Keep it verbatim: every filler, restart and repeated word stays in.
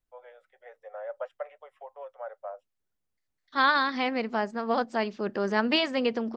हो गई उसकी भेज देना, या बचपन की कोई फोटो हो तुम्हारे पास। हाँ है मेरे पास ना बहुत सारी फोटोज, हम भेज देंगे तुमको।